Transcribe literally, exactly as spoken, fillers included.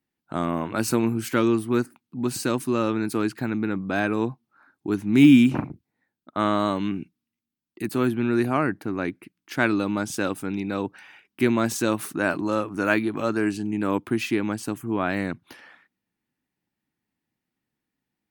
Um, as someone who struggles with, with self-love, and it's always kind of been a battle with me, um, it's always been really hard to, like, try to love myself and, you know, give myself that love that I give others and, you know, appreciate myself for who I am.